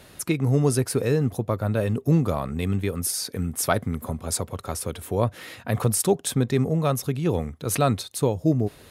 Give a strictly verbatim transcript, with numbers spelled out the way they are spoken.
Gegen homosexuellen Propaganda in Ungarn nehmen wir uns im zweiten Kompressor-Podcast heute vor. Ein Konstrukt, mit dem Ungarns Regierung das Land zur Homo...